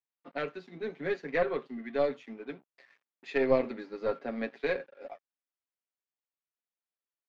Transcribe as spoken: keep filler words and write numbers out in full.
Ertesi gün dedim ki Veysel gel bakayım bir daha ölçeyim dedim. Şey vardı bizde zaten metre.